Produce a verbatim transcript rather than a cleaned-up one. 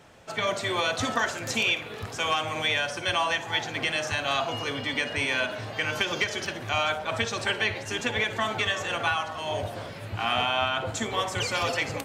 Let's go to a two-person team. So um, when we uh, submit all the information to Guinness, and uh, hopefully we do get the uh, get an official gift certificate, uh, official certificate certificate from Guinness in about oh uh, two months or so. It takes.